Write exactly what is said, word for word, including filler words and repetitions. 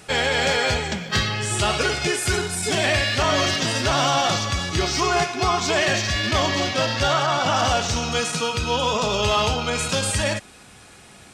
Zadrhti srce kao što znaš, još uvek možeš mnogo da daš. Umesto bola, umesto se